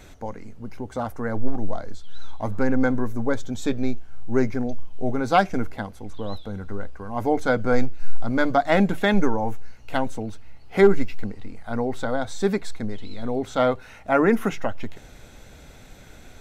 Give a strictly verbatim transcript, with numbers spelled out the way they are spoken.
body which looks after our waterways. I've been a member of the Western Sydney Regional Organisation of Councils, where I've been a director, and I've also been a member and defender of Council's Heritage Committee, and also our Civics Committee, and also our Infrastructure Committee.